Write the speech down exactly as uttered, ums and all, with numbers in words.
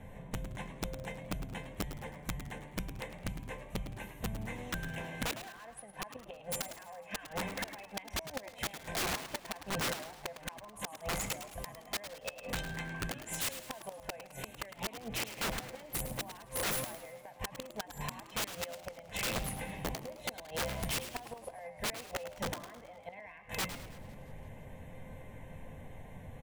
Artisan Puppy Games by Howard Hound provide mental enrichment to help the puppy develop their problem-solving skills at an early age. These free puzzle toys feature hidden treat compartments, blocks, and sliders that puppies must pack to reveal hidden treats. Additionally, treat puzzles are a great way to bond and interact with